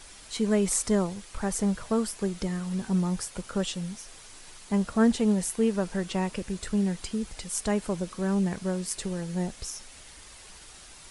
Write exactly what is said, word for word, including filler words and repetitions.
She lay still, pressing closely down amongst the cushions, and clenching the sleeve of her jacket between her teeth to stifle the groan that rose to her lips.